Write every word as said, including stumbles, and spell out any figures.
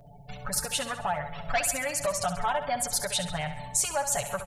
Prescription required. Price varies based on product and subscription plan. See website for